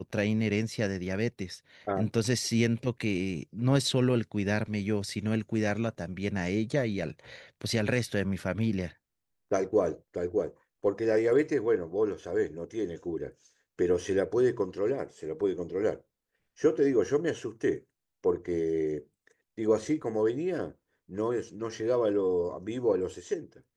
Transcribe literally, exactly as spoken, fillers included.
traen herencia de diabetes. Ah, Entonces siento que no es solo el cuidarme yo, sino el cuidarla también a ella y al, pues y al resto de mi familia. tal cual, tal cual. Porque la diabetes, bueno, vos lo sabés, no tiene cura, pero se la puede controlar, se la puede controlar. Yo te digo, yo me asusté, porque, digo, así como venía, no, es, no llegaba a lo, vivo a los sesenta.